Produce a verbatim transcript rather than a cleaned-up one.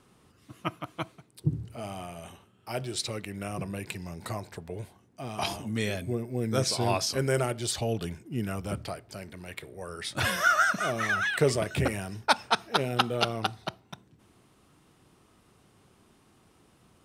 uh, I just hug him now to make him uncomfortable. Uh, oh man, when, when that's awesome. And then I just hold him, you know, that type thing to make it worse, because uh, I can. And um,